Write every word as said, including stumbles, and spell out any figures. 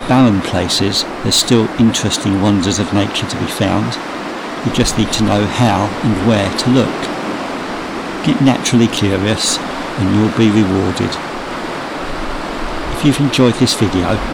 barren places, there's still interesting wonders of nature to be found. You just need to know how and where to look. Get naturally curious and you'll be rewarded. If you've enjoyed this video,